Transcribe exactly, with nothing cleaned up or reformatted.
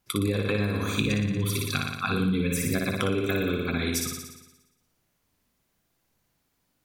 Estudia Pedagogía y Música a la Universidad Católica de Valparaíso.